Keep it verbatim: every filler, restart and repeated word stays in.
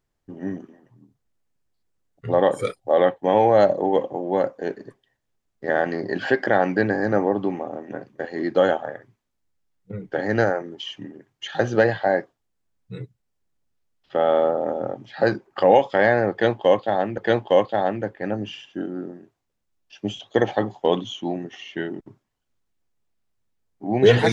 م- على ف... رأيك على رأيك ما هو هو هو يعني الفكرة عندنا هنا برضو ما, ما ما هي ضايعة يعني. انت هنا مش مش حاسس بأي حاجة. فمش حاسس كواقع يعني. أنا بتكلم كواقع عندك كان كواقع عندك هنا مش مش مستقر في حاجة خالص، ومش ومش هي حاسس